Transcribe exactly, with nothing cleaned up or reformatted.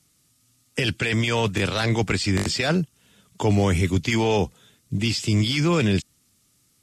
el premio de rango presidencial como ejecutivo distinguido en el